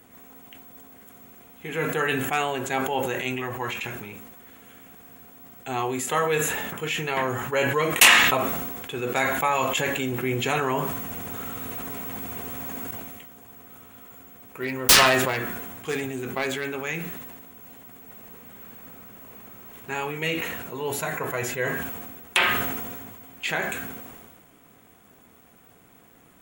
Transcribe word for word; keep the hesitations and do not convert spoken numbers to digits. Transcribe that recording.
Here's our third and final example of the angler horse checkmate. Uh, we start with pushing our red rook up to the back file, checking green general. Green replies by putting his advisor in the way. Now we make a little sacrifice here. Check.